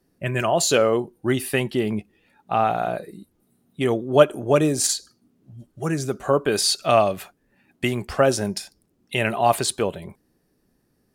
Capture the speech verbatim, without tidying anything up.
And then also rethinking, uh, you know, what what is what is the purpose of being present in an office building?